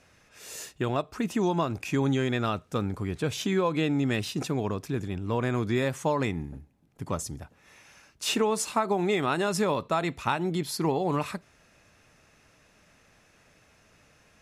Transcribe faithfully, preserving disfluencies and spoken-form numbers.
영화 프리티 워먼, 귀여운 여인에 나왔던 곡이었죠. See You Again님의 신청곡으로 들려드린 로렌 우드의 Fallin 듣고 왔습니다. 칠오사공님, 안녕하세요. 딸이 반깁스로 오늘 학